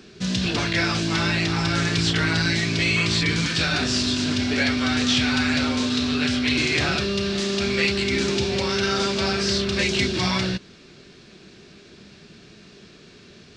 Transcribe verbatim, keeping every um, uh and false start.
Pluck out my eyes, grind me to dust. Bear my child, lift me up. Make you one of us, make you part.